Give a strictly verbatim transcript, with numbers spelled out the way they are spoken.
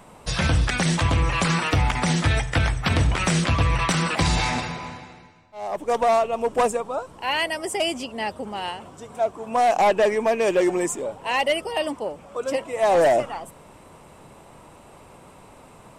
Apa khabar? Nama puan siapa? Ah, nama saya Jigna Kumar. Jigna Kumar, ah, dari mana? Dari Malaysia? Ah, dari Kuala Lumpur. Oh, dari K L ya?